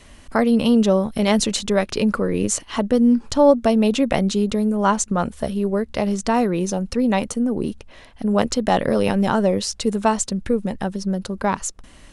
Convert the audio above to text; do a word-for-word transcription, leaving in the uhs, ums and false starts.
Guardian Angel, in answer to direct inquiries, had been told by Major Benji during the last month that he worked at his diaries on three nights in the week and went to bed early on the others, to the vast improvement of his mental grasp.